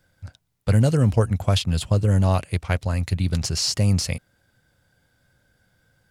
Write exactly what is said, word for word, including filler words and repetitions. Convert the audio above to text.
But another important question is whether or not a pipeline could even sustain Saint